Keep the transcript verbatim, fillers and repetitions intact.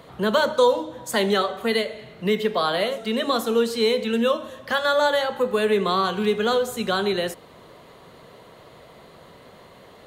Number two, Samuel put it Nipipare, Dinema Solution, Dilumio, Canala, Puerima, Luli Below, Siganiless.